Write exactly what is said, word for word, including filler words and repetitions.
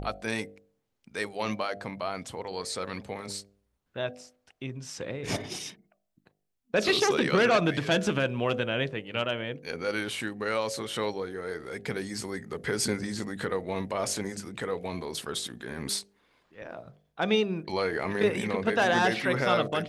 I think they won by a combined total of seven points. That's insane. That just so shows like, the grit yo, on the defensive end more than anything. You know what I mean? Yeah, that is true. But it also showed like yo, they could have easily, the Pistons easily could have won. Boston easily could have won those first two games. Yeah. I mean, like I mean, you, you know, can put they, that they, asterisk they have, on a bunch